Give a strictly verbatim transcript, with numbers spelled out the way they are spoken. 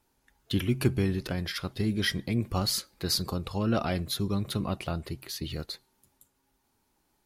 Die Lücke bildet einen strategischen Engpass, dessen Kontrolle einen Zugang zum Atlantik sichert.